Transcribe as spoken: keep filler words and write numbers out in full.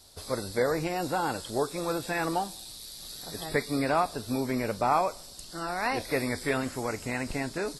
But it's very hands-on. It's working with this animal. Okay. It's picking it up. It's moving it about. All right. It's getting a feeling for what it can and can't do.